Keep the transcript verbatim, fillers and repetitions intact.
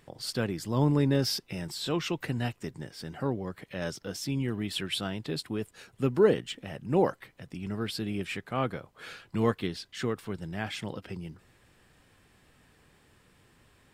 studies loneliness and social connectedness in her work as a senior research scientist with The Bridge at N O R C at the University of Chicago. N O R C is short for the National Opinion